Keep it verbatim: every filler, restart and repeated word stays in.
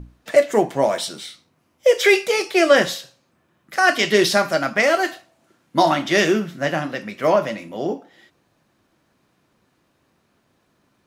Petrol prices. It's ridiculous. Can't you do something about it? Mind you, they don't let me drive anymore.